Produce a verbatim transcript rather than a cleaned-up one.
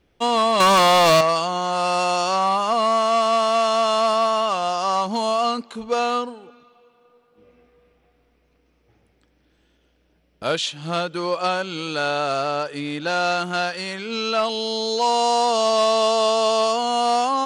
الله أكبر أشهد أن لا إله إلا الله